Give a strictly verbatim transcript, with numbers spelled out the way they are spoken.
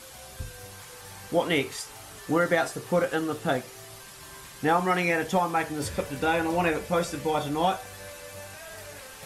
What next? We're about to put it in the pig. Now I'm running out of time making this clip today and I want to have it posted by tonight.